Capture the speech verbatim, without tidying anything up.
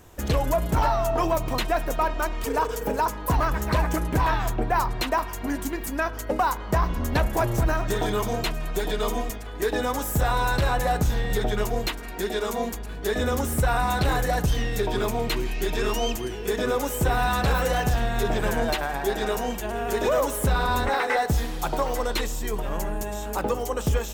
No weapon, no weapon, just a bad man killer. The last man, that trip now. Without that, we do it now. About that, not what's now. Yeah, you know, yeah, you know, yeah, you know, Sana, yeah, you know, yeah, you know, yeah, you know, Sana, yeah, you know, yeah, you know, yeah, you know, Sana, yeah, you know, yeah, you know, yeah, you know, Sana, yeah. I don't wanna diss you, I don't wanna stress you.